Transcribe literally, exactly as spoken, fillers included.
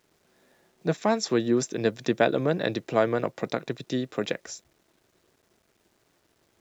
The funds were used in the development and deployment of productivity projects.